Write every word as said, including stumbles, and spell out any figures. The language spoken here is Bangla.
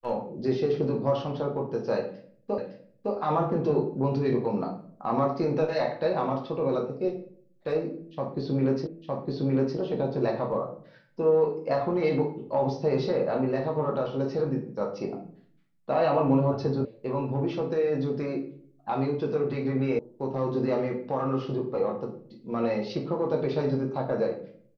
যে সে শুধু ঘর সংসার করতে চায়। তো তো আমার কিন্তু বন্ধু এরকম না। আমার চিন্তা একটাই, আমার ছোটবেলা থেকে একটাই, সবকিছু মিলেছিল, সেটা হচ্ছে লেখাপড়া। তো এখনই এই ব- অবস্থায় এসে আমি লেখাপড়াটা আসলে ছেড়ে দিতে চাচ্ছি না। তাই আমার মনে হচ্ছে যদি এবং ভবিষ্যতে যদি আমি উচ্চতর ডিগ্রি নিয়ে কোথাও যদি আমি পড়ানোর সুযোগ পাই, অর্থাৎ মানে শিক্ষকতা পেশায় যদি থাকা যায়,